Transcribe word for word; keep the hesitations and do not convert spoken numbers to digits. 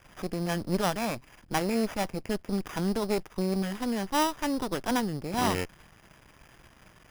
십이 년 일월에 말레이시아 대표팀 감독에 부임을 하면서 한국을 떠났는데요. 예.